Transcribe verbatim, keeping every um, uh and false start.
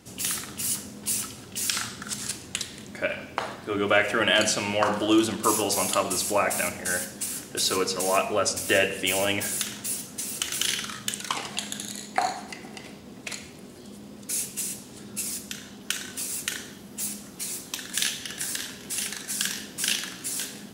Okay, we'll go back through and add some more blues and purples on top of this black down here, just so it's a lot less dead feeling.